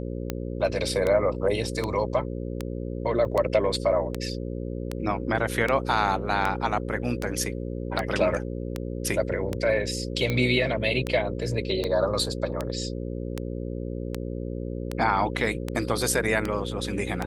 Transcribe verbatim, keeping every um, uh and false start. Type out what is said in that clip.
la tercera los reyes de Europa o la cuarta los faraones. No, me refiero a la, a la pregunta en sí. La Ah, pregunta. claro. Sí. La pregunta es, ¿quién vivía en América antes de que llegaran los españoles? Ah, ok. Entonces serían los, los indígenas.